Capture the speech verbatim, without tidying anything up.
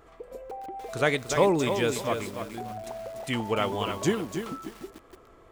Because I could totally just fucking do what I want to do.